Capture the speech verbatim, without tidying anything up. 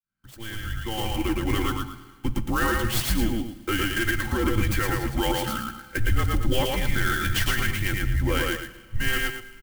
Gauntlet or whatever, but the Browns are still a, an incredibly talented roster, and you have to walk in there in training camp and be like, man,